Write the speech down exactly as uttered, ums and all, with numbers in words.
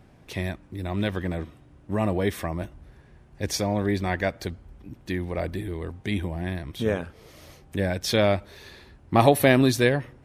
can't, you know, I'm never going to run away from it. It's the only reason I got to do what I do or be who I am. So, yeah. Yeah, it's uh, my whole family's there.